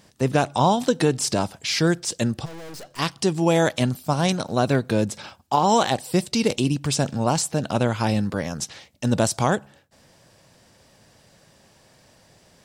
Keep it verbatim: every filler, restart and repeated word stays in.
They've got all the good stuff, shirts and polos, activewear, and fine leather goods, all at fifty to eighty percent less than other high-end brands. And the best part?